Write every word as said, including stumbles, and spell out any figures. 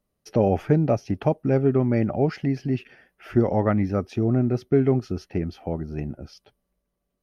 darauf hin, dass die Top-Level-Domain ausschließlich für Organisationen des Bildungssystems vorgesehen ist.